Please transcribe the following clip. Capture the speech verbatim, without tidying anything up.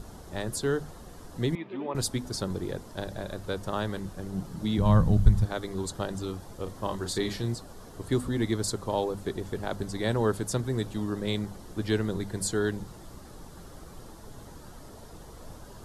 answer, maybe you do want to speak to somebody at, at, at that time, and, and we are open to having those kinds of, of conversations. So feel free to give us a call if it, if it happens again, or if it's something that you remain legitimately concerned